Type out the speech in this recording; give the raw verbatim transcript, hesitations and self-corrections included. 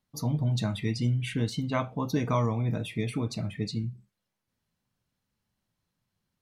总统奖学金是新加坡最高荣誉的学术奖学金。